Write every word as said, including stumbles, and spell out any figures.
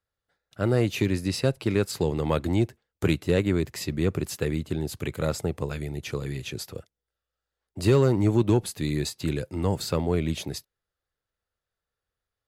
Она и через десятки лет, словно магнит, притягивает к себе представительниц прекрасной половины человечества. Дело не в удобстве ее стиля, но в самой личности.